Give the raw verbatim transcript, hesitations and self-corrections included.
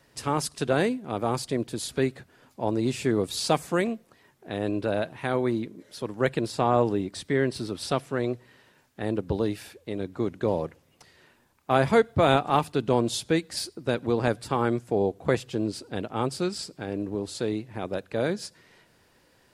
task today. I've asked him to speak on the issue of suffering and uh, how we sort of reconcile the experiences of suffering and a belief in a good God. I hope uh, after Don speaks that we'll have time for questions and answers, and we'll see how that goes.